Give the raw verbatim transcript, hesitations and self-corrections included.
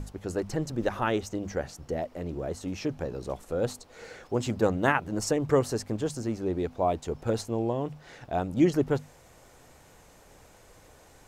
because they tend to be the highest interest debt anyway, so you should pay those off first. Once you've done that, then the same process can just as easily be applied to a personal loan. Um, usually